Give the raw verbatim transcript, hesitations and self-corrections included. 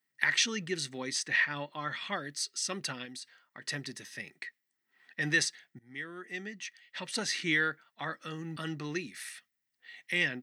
actually gives voice to how our hearts sometimes are tempted to think. And this mirror image helps us hear our own unbelief. And